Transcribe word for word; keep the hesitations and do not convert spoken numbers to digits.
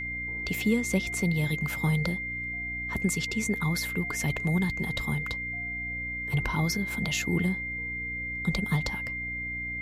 Die vier sechzehnjährigen Freunde hatten sich diesen Ausflug seit Monaten erträumt. Eine Pause von der Schule und dem Alltag.